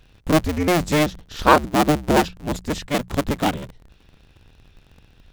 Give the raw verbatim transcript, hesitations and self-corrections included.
প্রতিদিনের যে স্বাদ মাদকবশ মস্তিষ্কের ক্ষতি করে।